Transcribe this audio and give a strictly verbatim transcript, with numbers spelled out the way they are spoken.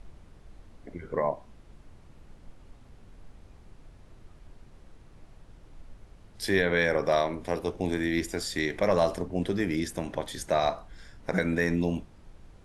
Il Pro. Sì, è vero, da un certo punto di vista sì, però dall'altro punto di vista un po' ci sta rendendo un